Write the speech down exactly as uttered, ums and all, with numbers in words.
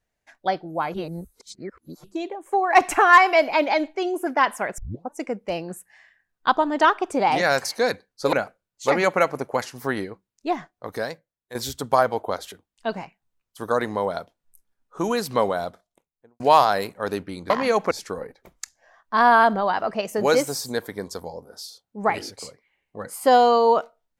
like why he cheated for a time and, and, and things of that sort. So lots of good things up on the docket today. Yeah, that's good. So let me, sure. let me open up with a question for you. Yeah. Okay. It's just a Bible question. Okay. It's regarding Moab. Who is Moab and why are they being destroyed? Let me open destroyed. Uh, Moab. Okay. So what this... is the significance of all this? Right. Basically. Right. So